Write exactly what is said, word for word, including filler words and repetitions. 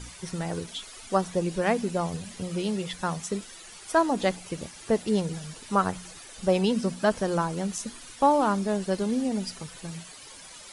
His marriage was deliberated on in the English Council. Some objected that England might, by means of that alliance, fall under the dominion of Scotland.